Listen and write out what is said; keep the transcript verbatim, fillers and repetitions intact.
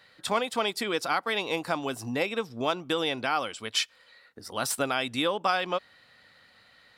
twenty twenty-two, its operating income was negative one billion dollars, which is less than ideal by most.